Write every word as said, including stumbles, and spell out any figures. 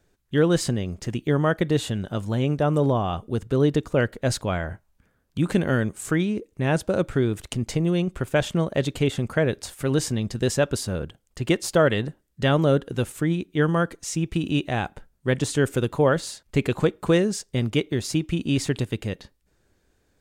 You're listening to the Earmark edition of Laying Down the Law with Billy DeClercq, Esquire. You can earn free N A S B A-approved continuing professional education credits for listening to this episode. To get started, download the free Earmark C P E app, register for the course, take a quick quiz, and get your C P E certificate.